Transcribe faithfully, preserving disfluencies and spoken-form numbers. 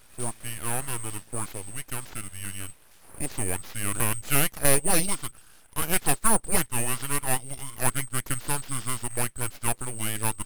fourteen, um, and then of course on the weekend, State of the Union, also on C N N. Jake, uh, well, listen, uh, it's a fair point though, isn't it? Uh, I think the consensus is that Mike Pence definitely had the